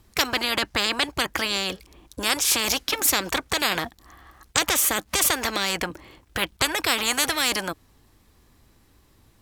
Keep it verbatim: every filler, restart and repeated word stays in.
കമ്പനിയുടെ പേയ്മെന്റ് പ്രക്രിയയിൽ ഞാൻ ശരിക്കും സംതൃപ്തനാണ്. അത് സത്യസന്ധമായതും പെട്ടെന്ന് കഴിയുന്നതുമായിരുന്നു.